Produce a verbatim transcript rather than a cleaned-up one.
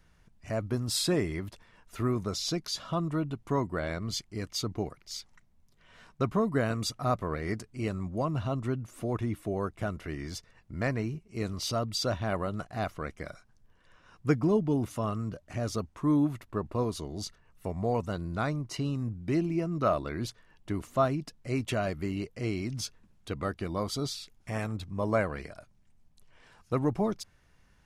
have been saved through the six hundred programs it supports. The programs operate in one hundred forty-four countries, many in sub-Saharan Africa. The Global Fund has approved proposals for more than nineteen billion dollars to fight H I V AIDS, tuberculosis, and malaria. The reports